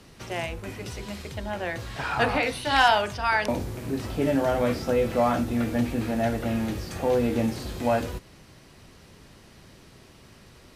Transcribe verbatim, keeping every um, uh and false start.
Day with your significant other. Oh, okay, so, darn. This kid and a runaway slave go out and do adventures and everything. It's totally against what